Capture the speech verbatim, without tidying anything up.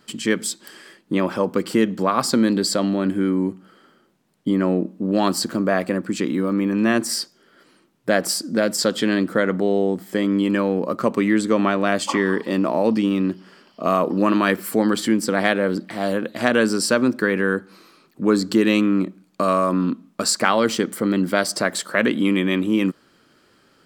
Relationships, you know, help a kid blossom into someone who, you know, wants to come back and appreciate you. I mean, and that's that's that's such an incredible thing. You know, a couple years ago, my last year in Aldine, uh, one of my former students that I had as, had had as a seventh grader was getting um, a scholarship from Invest Tex Credit Union, and he